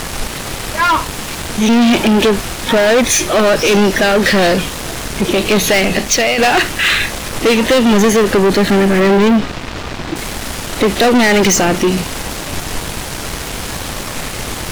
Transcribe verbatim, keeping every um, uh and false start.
इनके बर्ड्स और इनका घर देखिए कैसा है, अच्छा है ना। देखते मजे से कबूतर खाने पा रहे हैं टिकटॉक में आने के साथ ही।